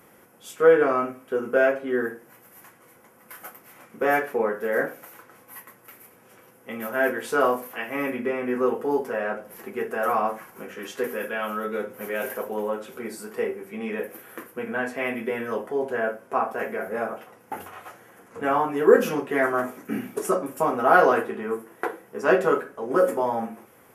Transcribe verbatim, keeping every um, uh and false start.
straight on to the back of your back for it there, and you'll have yourself a handy dandy little pull tab to get that off. Make sure you stick that down real good, maybe add a couple little extra pieces of tape if you need it. Make a nice handy dandy little pull tab, pop that guy out. Now on the original camera, something fun that I like to do is I took a lip balm